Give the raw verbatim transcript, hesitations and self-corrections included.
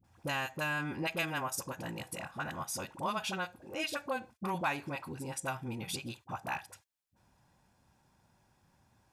Tehát um, nekem nem az szokott lenni a cél, hanem az, hogy olvassanak, és akkor próbáljuk meghúzni ezt a minőségi határt.